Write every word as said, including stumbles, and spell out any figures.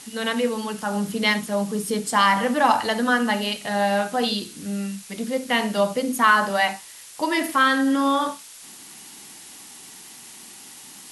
non avevo molta confidenza con questi H R, però la domanda che eh, poi mh, riflettendo ho pensato è come fanno